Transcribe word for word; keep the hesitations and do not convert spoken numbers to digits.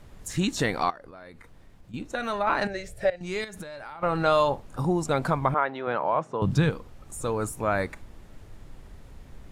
teaching art. Like, you've done a lot in these ten years that I don't know who's gonna come behind you and also do. So it's like,